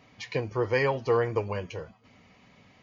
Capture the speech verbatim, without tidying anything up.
which can prevail during the winter.